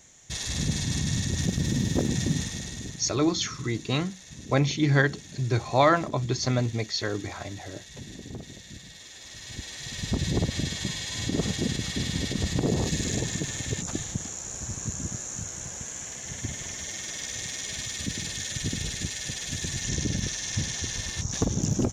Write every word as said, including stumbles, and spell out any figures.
Sally was shrieking when she heard the horn of the cement mixer behind her.